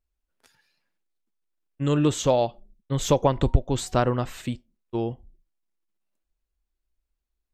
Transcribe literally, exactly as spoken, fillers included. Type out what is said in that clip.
Non lo so. Non so quanto può costare un affitto.